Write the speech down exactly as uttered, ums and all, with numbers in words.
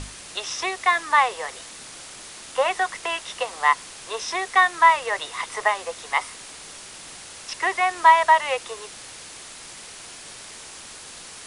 いっしゅうかんまえより。継続定期券はにしゅうかんまえより発売できます。筑前前原駅に